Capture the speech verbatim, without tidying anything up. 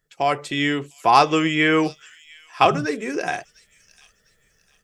talk to you, follow you. How do they do that?